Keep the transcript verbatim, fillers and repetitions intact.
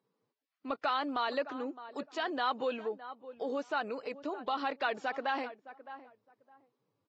ਮਕਾਨ ਮਾਲਕ ਨੂੰ ਉੱਚਾ ਨਾ ਬੋਲਵੋ, ਉਹ ਸਾਨੂੰ ਇੱਥੋਂ ਬਾਹਰ ਕੱਢ ਸਕਦਾ ਹੈ।